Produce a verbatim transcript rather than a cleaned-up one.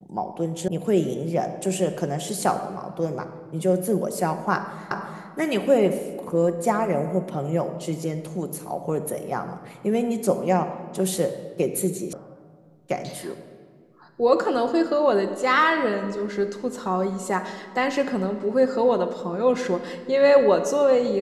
矛盾之，你会隐忍，就是可能是小的矛盾嘛，你就自我消化。那你会和家人或朋友之间吐槽或者怎样吗？因为你总要就是给自己感觉。我可能会和我的家人就是吐槽一下，但是可能不会和我的朋友说，因为我作为一